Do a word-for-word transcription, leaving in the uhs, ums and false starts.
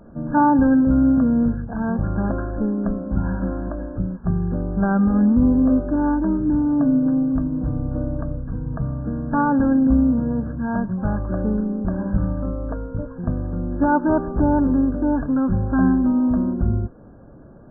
Lalu lis asaksihan lamun nili karumeni lalu lis asaksihan jawab terli sehlofani